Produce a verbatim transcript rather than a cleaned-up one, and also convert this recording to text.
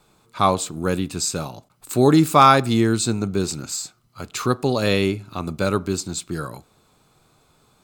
house ready to sell. forty-five years in the business, a triple A on the Better Business Bureau.